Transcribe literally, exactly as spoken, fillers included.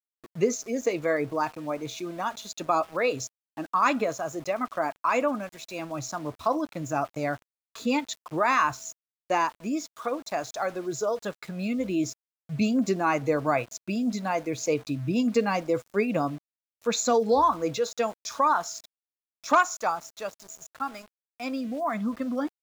this is a very black and white issue, and not just about race. And I guess as a Democrat, I don't understand why some Republicans out there can't grasp that these protests are the result of communities being denied their rights, being denied their safety, being denied their freedom for so long. They just don't trust, trust us, justice is coming anymore. And who can blame